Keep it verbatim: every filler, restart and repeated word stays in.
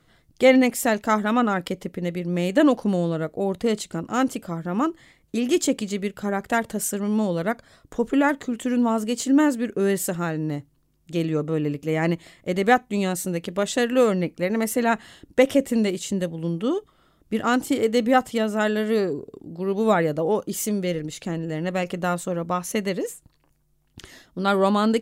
Geleneksel kahraman arketipine bir meydan okuma olarak ortaya çıkan anti kahraman, ilgi çekici bir karakter tasarımı olarak popüler kültürün vazgeçilmez bir öğesi haline geliyor böylelikle. Yani edebiyat dünyasındaki başarılı örneklerini, mesela Beckett'in de içinde bulunduğu bir anti edebiyat yazarları grubu var ya da o isim verilmiş kendilerine, belki daha sonra bahsederiz. Bunlar romandaki